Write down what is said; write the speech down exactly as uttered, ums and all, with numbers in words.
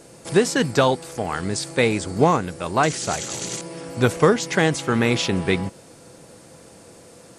This adult form is phase one of the life cycle. The first transformation begins